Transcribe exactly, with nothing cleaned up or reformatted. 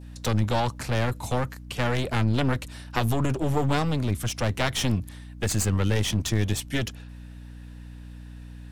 Donegal, Clare, Cork, Kerry and Limerick have voted overwhelmingly for strike action. This is in relation to a dispute